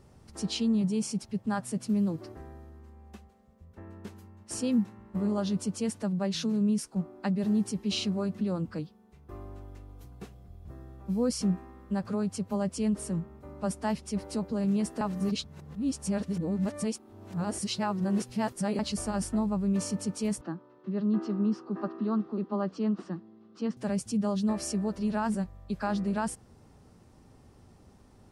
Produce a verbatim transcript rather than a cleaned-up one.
в течение десяти-пятнадцати минут. семь. Выложите тесто в большую миску, оберните пищевой пленкой. восемь. Накройте полотенцем, поставьте в теплое место. Часа снова вымесите тесто, верните в миску под пленку и полотенце. Тесто расти должно всего три раза, и каждый раз